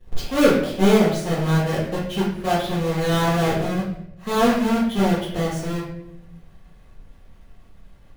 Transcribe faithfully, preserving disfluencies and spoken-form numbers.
Take care, said Margaret, the cheek flushing and the eye lightening. How you judge, Bessie.